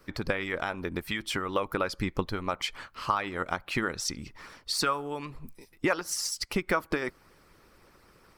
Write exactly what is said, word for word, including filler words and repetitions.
today and in the future localize people to a much higher accuracy. So um, yeah, let's kick off the